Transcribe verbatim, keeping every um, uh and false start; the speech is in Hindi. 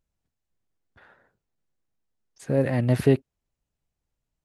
Sir N F A.